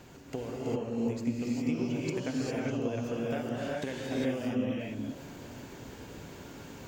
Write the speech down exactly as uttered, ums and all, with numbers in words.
por, por distintos motivos, en este caso de poder afrontar, realizarlo en